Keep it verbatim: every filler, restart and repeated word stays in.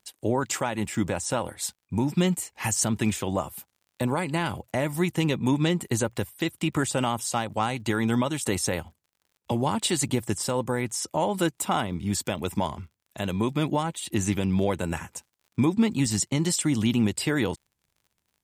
or tried and true bestsellers, Movement has something she'll love. And right now, everything at Movement is up to fifty percent off site-wide during their Mother's Day sale. A watch is a gift that celebrates all the time you spent with Mom. And a Movement watch is even more than that. Movement uses industry-leading materials